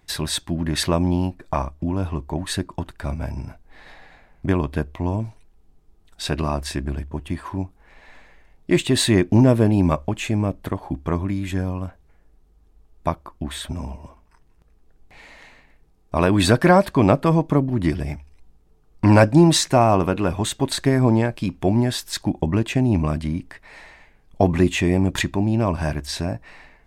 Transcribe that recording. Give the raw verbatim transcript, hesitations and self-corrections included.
Sl z půdy slamník a ulehl kousek od kamen. Bylo teplo, sedláci byli potichu, ještě si je unavenýma očima trochu prohlížel, pak usnul. Ale už zakrátko na toho probudili. Nad ním stál vedle hospodského nějaký po městsku oblečený mladík, obličejem připomínal herce